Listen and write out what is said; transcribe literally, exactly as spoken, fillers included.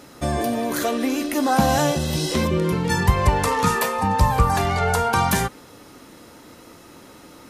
وخليك معاك